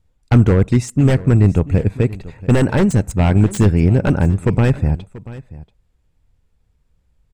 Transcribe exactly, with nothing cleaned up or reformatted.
Am deutlichsten merkt man den Dopplereffekt, wenn ein Einsatzwagen mit Sirene an einem vorbeifährt.